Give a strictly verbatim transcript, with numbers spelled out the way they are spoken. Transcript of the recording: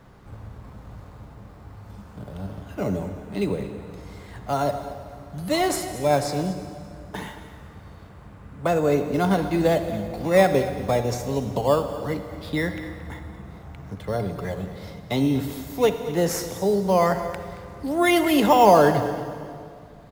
Uh, I don't know. Anyway, uh, this lesson, by the way, you know how to do that? You grab it by this little bar right here. That's where I've been grabbing. And you flick this whole bar really hard